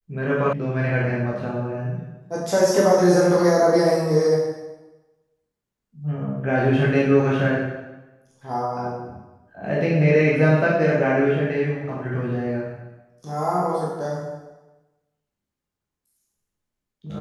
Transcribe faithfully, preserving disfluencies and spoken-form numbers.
मेरे पास दो महीने का टाइम बचा हुआ है। अच्छा, इसके बाद रिजल्ट वगैरह भी आएंगे। ग्रेजुएशन डे भी होगा शायद। हाँ। आई थिंक मेरे एग्जाम तक तेरा ग्रेजुएशन डे भी कंप्लीट हो जाएगा। हाँ, हो सकता है।